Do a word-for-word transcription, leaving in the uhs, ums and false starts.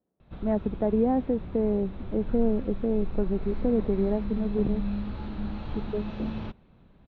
¿Me aceptarías este ese ese consejito de que vieras unos bienes supuestos?